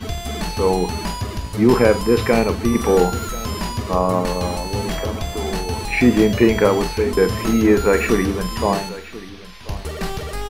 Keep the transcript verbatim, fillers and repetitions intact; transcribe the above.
So you have this kind of people. Uh, when it comes to Xi Jinping, I would say that he is actually even trying